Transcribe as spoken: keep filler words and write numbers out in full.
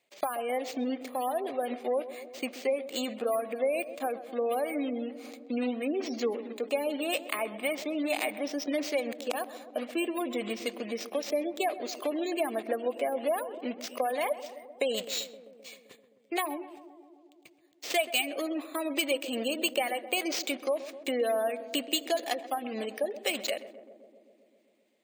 Fire Smith Hall, one four six eight E Broadway, third floor, new wings zone. तो क्या है ये address है, ये एड्रेस उसने सेंड किया और फिर वो जो जिसको जिसको सेंड किया उसको मिल गया, मतलब वो क्या हो गया, it's called as page. Now second हम अभी देखेंगे the characteristic of typical alpha numerical pager.